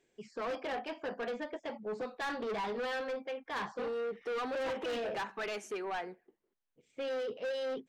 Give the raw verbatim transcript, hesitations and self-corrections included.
y creo que fue por eso que se puso tan viral nuevamente el caso. Sí, tuvo muchas críticas por eso igual. Sí, y